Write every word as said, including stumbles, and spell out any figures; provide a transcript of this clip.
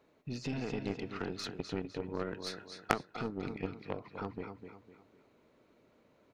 Is there any difference between the words upcoming and forthcoming?